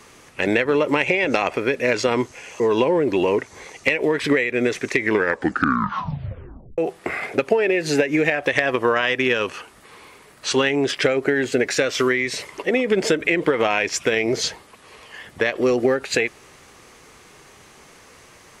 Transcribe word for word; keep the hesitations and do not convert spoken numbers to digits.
I never let my hand off of it as I'm or lowering the load, and it works great in this particular application. So the point is, is that you have to have a variety of slings, chokers, and accessories, and even some improvised things that will work safe.